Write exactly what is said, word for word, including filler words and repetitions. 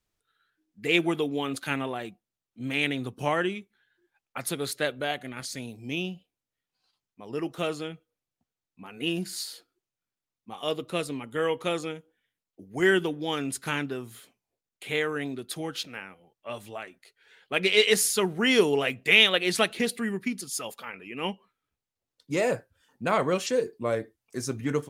they were the ones kind of like manning the party, I took a step back and I seen me, my little cousin, my niece, my other cousin, my girl cousin. We're the ones kind of carrying the torch now of like, like it, it's surreal. Like, damn, like it's like history repeats itself, kind of, you know? Yeah, nah, real shit. Like, it's a beautiful